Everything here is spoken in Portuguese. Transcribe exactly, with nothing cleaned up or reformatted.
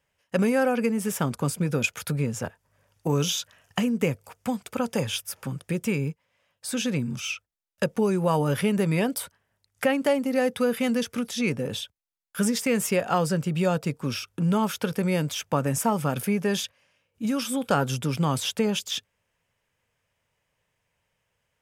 a maior organização de consumidores portuguesa. Hoje, em deco ponto proteste ponto pt, sugerimos apoio ao arrendamento, quem tem direito a rendas protegidas, resistência aos antibióticos, novos tratamentos podem salvar vidas e os resultados dos nossos testes